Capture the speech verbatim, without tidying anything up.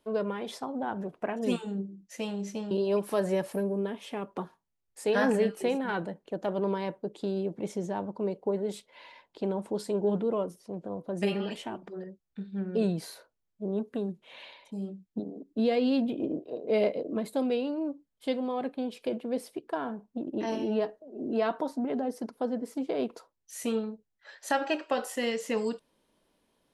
frango é mais saudável para mim. Sim, sim, sim. E eu fazia frango na chapa, sem Ah, que azeite, sem delícia. nada. Que eu tava numa época que eu precisava comer coisas que não fossem gordurosas. Então eu fazia Bem ele na chapa. limpo, né? Uhum, Isso, limpinho. sim. E, e aí, de- é, mas também chega uma hora que a gente quer diversificar. E, e, e É, há e há a possibilidade de você fazer desse jeito. sim. Sabe o que é que pode ser, ser útil?